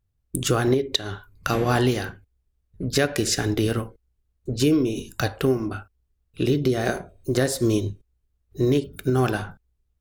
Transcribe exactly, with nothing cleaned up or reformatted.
Juanita Kawalya, Jackie Chandiru, Jimmy Katumba, Lydia Jasmine, Nick Nola.